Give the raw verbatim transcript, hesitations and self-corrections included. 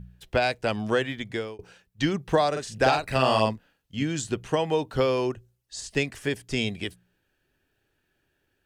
It's packed. I'm ready to go. dude products dot com. Use the promo code stink fifteen to get